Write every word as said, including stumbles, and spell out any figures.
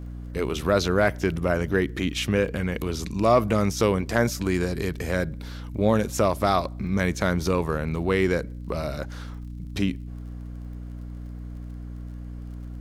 it was resurrected by the great Pete Schmidt, and it was loved on so intensely that it had worn itself out many times over. And the way that uh, Pete